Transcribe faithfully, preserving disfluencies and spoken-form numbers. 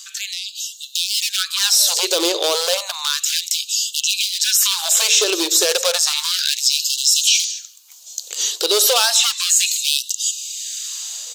સુધી તમે ઓનલાઈન માધ્યમથી એટલે કે એસએસસી ઓફિશિયલ વેબસાઈટ પર જઈને અરજી કરી શકશો। તો દોસ્તો આ છે બેસિક